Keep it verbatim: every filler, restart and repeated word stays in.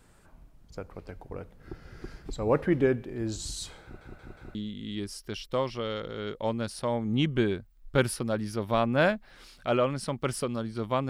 That's what they call it. So what we did is... I jest też to, że one są niby personalizowane, ale one są personalizowane